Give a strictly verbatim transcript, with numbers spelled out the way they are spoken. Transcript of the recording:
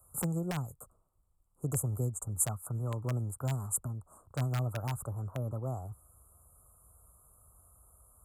thing you like." He disengaged himself from the old woman's grasp and, drawing Oliver after him, hurried away.